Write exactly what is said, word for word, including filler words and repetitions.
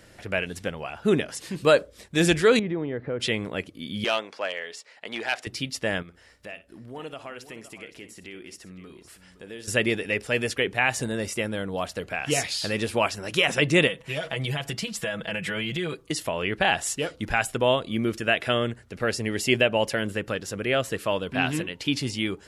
about it. It's been a while. Who knows? But there's a drill you do when you're coaching like young players, and you have to teach them that one of the hardest things to get kids to do is to move. That there's this idea that they play this great pass, and then they stand there and watch their pass. Yes. And they just watch and like, yes, I did it. Yep. And you have to teach them, and a drill you do is follow your pass. Yep. You pass the ball, you move to that cone, the person who received that ball turns, they play to somebody else, they follow their pass, mm-hmm. and it teaches you